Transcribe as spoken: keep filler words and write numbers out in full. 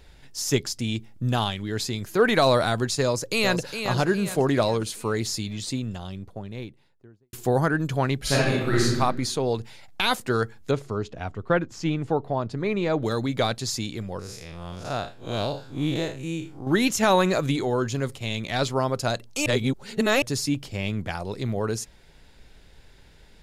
sixty-nine. We are seeing thirty dollars average sales and, and one hundred forty dollars and, for a C G C nine point eight. There's a four hundred twenty percent increase in copies sold after the first after credit scene for Quantumania, where we got to see Immortal uh, well, yeah, yeah. retelling of the origin of Kang as Rama-Tut, and to see Kang battle Immortus.